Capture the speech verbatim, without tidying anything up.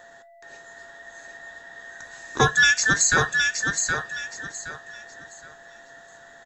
Отлично все, отлично все, отлично все, отлично все.